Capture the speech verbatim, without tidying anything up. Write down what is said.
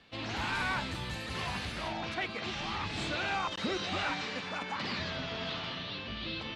Take it!